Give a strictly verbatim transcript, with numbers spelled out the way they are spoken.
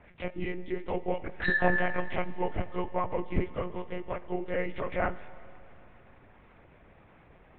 Trách nhiệm chỉ tổ quốc, con là đồng chân của các cơ quan báo chí, cơ quan cơ quan cụ thể cho rằng